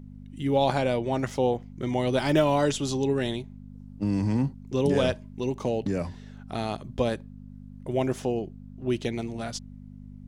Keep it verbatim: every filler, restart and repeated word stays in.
you all had a wonderful Memorial Day. I know ours was a little rainy, mm-hmm. a little yeah. wet, a little cold. Yeah. Uh, but a wonderful weekend nonetheless.